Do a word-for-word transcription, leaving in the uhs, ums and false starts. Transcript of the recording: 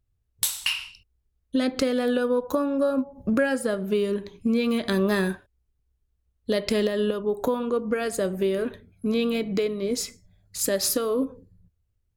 Latela lobo Congo Brazzaville nyinge ang'a? Latela lobo Congo Brazzaville nyinge Denis Sassou